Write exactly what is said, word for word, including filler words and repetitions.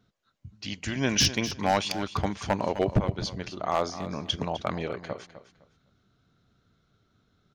Die Dünen-Stinkmorchel kommt von Europa bis Mittelasien und Nordamerika vor.